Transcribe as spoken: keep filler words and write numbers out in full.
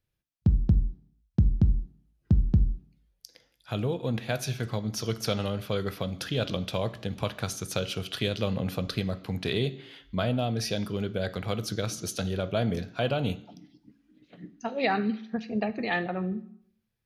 Hallo und herzlich willkommen zurück zu einer neuen Folge von Triathlon Talk, dem Podcast der Zeitschrift Triathlon und von trimark punkt de. Mein Name ist Jan Gröneberg und heute zu Gast ist Daniela Bleimehl. Hi Dani. Hallo Jan, vielen Dank für die Einladung.